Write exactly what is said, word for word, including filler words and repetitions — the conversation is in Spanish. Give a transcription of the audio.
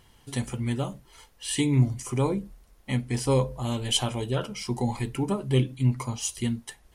Esta enfermedad, Sigmund Freud empezó a desarrollar su conjetura del inconsciente.